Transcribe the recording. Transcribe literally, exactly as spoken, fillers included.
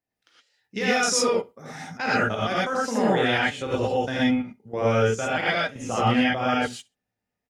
Yeah, so I don't know. My personal reaction to the whole thing was that I got Insomniac vibes